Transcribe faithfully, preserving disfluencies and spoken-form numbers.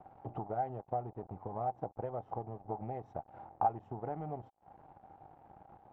put uzgajanja kvalitetnih ovaca prevashodno zbog mesa, ali su vremenom